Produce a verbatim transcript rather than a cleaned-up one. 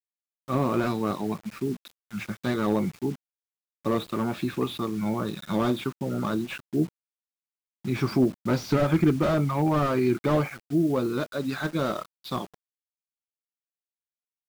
اه لا، هو هو المفروض مش محتاج، هو المفروض خلاص طالما في فرصة ان هو هو عايز يشوفهم وهم عايزين يشوفوه يشوفوه. بس بقى فكرة بقى ان هو يرجعوا يحبوه ولا لأ، دي حاجة صعبة.